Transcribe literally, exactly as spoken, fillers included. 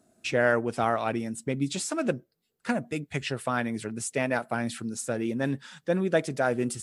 share with our audience maybe just some of the kind of big picture findings or the standout findings from the study. And then, then we'd like to dive into